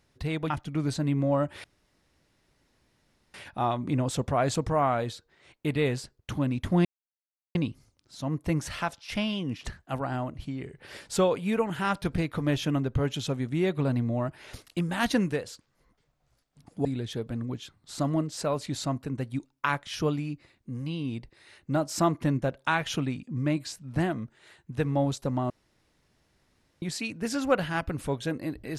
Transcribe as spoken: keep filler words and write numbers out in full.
table. You don't have to do this anymore. Um, you know, surprise, surprise. It is twenty twenty. Some things have changed around here. So you don't have to pay commission on the purchase of your vehicle anymore. Imagine this. A dealership in which someone sells you something that you actually need, not something that actually makes them the most amount. You see, this is what happened, folks, and it's